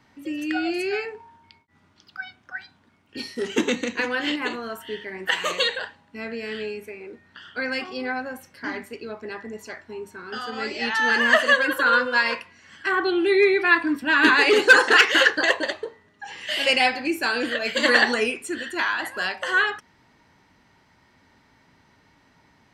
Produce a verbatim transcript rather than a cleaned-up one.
See? I want to have a little squeaker inside. That'd be amazing. Or like, you know those cards that you open up and they start playing songs, oh, and then yeah. each one has a different song, like, I believe I can fly. And they'd have to be songs that like relate to the task. Like, ah.